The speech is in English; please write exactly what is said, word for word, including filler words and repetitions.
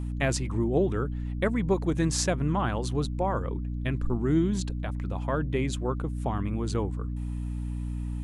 As he grew older, every book within seven miles was borrowed and perused after the hard day's work of farming was over.